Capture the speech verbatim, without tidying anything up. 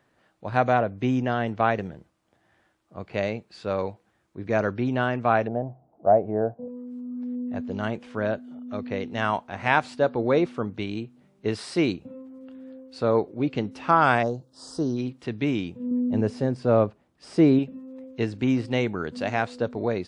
Well, how about a B nine vitamin? Okay, so we've got our B nine vitamin right here at the ninth fret. Okay, now a half step away from B is C. So we can tie C to B in the sense of C is B's neighbor. It's a half step away.